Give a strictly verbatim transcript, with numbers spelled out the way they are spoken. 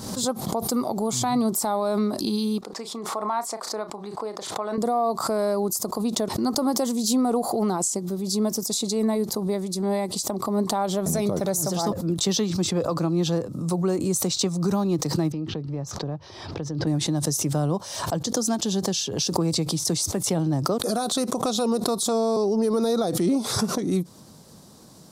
że po tym ogłoszeniu całym i po tych informacjach, które publikuje też Poland Rock, Woodstockowicze, no to my też widzimy ruch u nas, jakby widzimy to, co się dzieje na YouTubie, widzimy jakieś tam komentarze, zainteresowania. Zresztą cieszyliśmy się ogromnie, że w ogóle jesteście w gronie tych największych gwiazd, które prezentują się na festiwalu, ale czy to znaczy, że też szykujecie jakieś coś specjalnego? Raczej pokażemy to, co umiemy najlepiej i